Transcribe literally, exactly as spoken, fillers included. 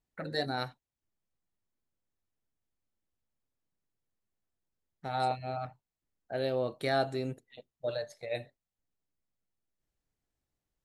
कर देना। हाँ। अरे वो क्या दिन थे कॉलेज के।